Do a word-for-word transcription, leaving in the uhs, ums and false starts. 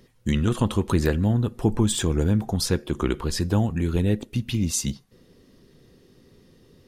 Une autre entreprise allemande propose sur le même concept que le précédent l'urinette Pipi-Lissi.